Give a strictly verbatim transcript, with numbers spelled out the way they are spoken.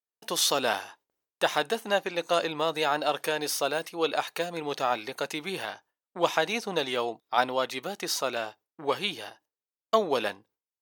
الصلاة. تحدثنا في اللقاء الماضي عن أركان الصلاة والأحكام المتعلقة بها، وحديثنا اليوم عن واجبات الصلاة، وهي: أولا،